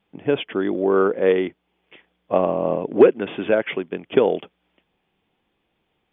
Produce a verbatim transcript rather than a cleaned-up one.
in history where a uh, witness has actually been killed